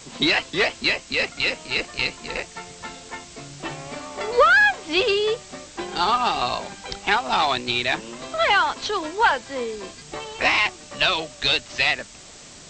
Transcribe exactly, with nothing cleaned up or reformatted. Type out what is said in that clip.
Yeah, yeah, yeah, yeah, yeah, yeah, yeah, yeah. Wazzy! Oh, hello, Anita. I aren't sure, Wazzy. That no good set of